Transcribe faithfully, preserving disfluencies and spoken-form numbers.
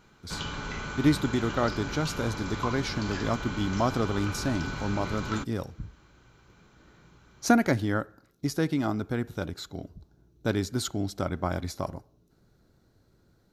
It is to be regarded just as the declaration that we ought to be moderately insane or moderately ill. Seneca here is taking on the peripatetic school, that is, the school studied by Aristotle.